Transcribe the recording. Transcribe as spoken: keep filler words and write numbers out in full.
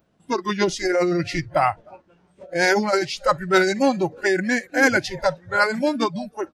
orgogliosi della loro città. È una delle città più belle del mondo, per me è la città più bella del mondo, dunque